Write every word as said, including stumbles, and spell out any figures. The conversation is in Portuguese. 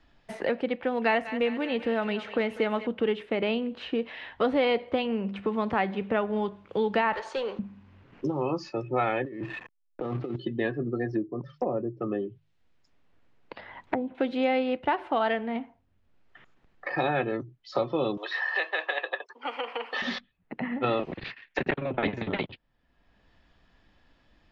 Eu queria ir pra um lugar assim bem bonito, realmente conhecer uma cultura diferente. Você tem, tipo, vontade de ir pra algum outro lugar assim? Nossa, vários. Tanto aqui dentro do Brasil quanto fora também. A gente podia ir pra fora, né? Cara, só vamos. Não, você tem algum país em mente?